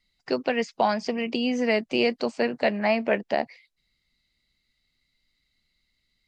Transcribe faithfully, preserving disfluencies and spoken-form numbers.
के ऊपर रिस्पॉन्सिबिलिटीज रहती है तो फिर करना ही पड़ता है।